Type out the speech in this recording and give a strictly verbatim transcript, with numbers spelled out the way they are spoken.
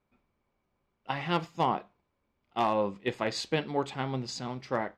I have thought of, if I spent more time on the soundtrack,